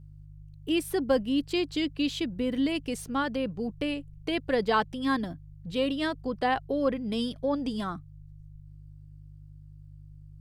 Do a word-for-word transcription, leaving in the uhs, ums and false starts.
इस बगीचे च किश बिरले किस्मा दे बूह्टे ते प्रजातियां न जेह्ड़ियां कुतै होर नेईं होंदियां।